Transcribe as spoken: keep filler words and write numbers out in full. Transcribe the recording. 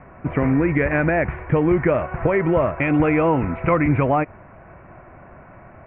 From Liga M X, Toluca, Puebla, and León starting July